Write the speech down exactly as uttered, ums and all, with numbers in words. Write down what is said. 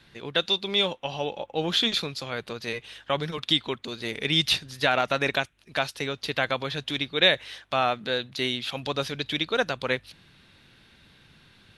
ওটা তো তুমি অ- অ- অবশ্যই শুনছো হয়তো যে রবিনহুড কি করতো, যে রিচ যারা তাদের কাছ কাছ থেকে হচ্ছে টাকা পয়সা চুরি করে বা আহ, যেই সম্পদ আছে ওটা চুরি করে তারপরে